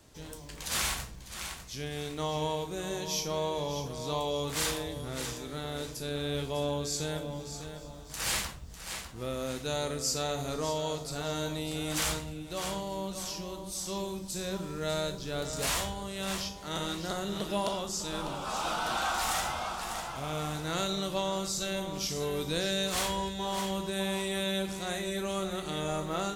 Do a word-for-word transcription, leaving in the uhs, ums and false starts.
جناب شاهزاده حضرت قاسم و در صحرا طنین انداز شد صوت رعد جزایش انا القاسم انا القاسم شده آماده خیر العمل